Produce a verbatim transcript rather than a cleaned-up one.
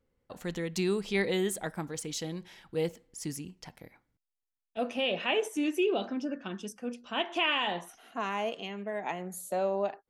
Without further ado, here is our conversation with Susie Tucker. Okay. Hi, Susie. Welcome to the Conscious Coach podcast. Hi, Amber. I'm so